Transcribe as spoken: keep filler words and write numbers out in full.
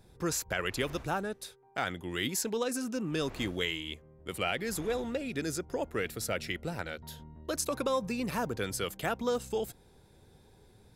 prosperity of the planet, and Gray symbolizes the Milky Way. The flag is well made and is appropriate for such a planet. Let's talk about the inhabitants of Kepler four.